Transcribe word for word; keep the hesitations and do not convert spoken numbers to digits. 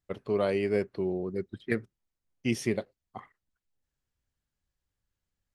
Apertura ahí de tu, de tu chip. Y si la-